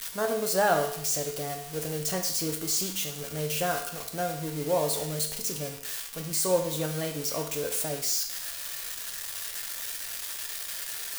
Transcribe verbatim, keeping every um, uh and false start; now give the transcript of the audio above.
"Mademoiselle," he said again, with an intensity of beseeching that made Jacques, not knowing who he was, almost pity him when he saw his young lady's obdurate face.